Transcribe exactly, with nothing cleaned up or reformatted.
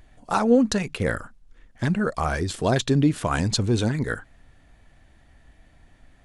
I won't take care." And her eyes flashed in defiance of his anger.